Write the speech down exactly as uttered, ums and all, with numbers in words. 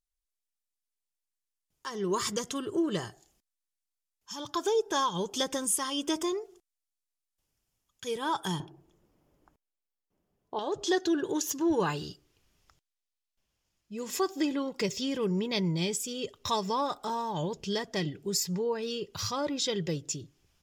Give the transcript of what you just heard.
الوحدة الأولى: هل قضيت عطلة سعيدة؟ قراءة. عطلة الأسبوع. يفضل كثير من الناس قضاء عطلة الأسبوع خارج البيت،